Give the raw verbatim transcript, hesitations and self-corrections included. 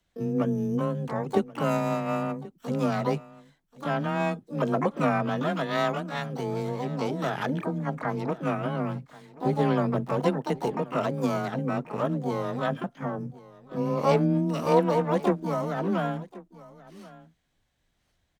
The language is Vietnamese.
Mình nên tổ chức, ơ, ở nhà đi, cho nó mình là bất ngờ mà nếu mà ra quán ăn thì em nghĩ là ảnh cũng hông còn gì bất ngờ nữa rồi. Kiểu như là, mình tổ chức một cái tiệc bất ngờ ở nhà, anh mở cửa anh về cái anh hết hồn, thì em em em ở chung nhà với ảnh mà.